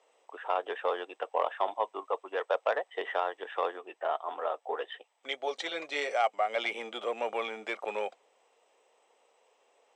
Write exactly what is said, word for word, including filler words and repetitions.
সাহায্য সহযোগিতা করা সম্ভব দুর্গাপূজার ব্যাপারে, সেই সাহায্য সহযোগিতা আমরা করেছি। উনি বলছিলেন যে বাঙালি হিন্দু ধর্মাবলম্বীদের কোনো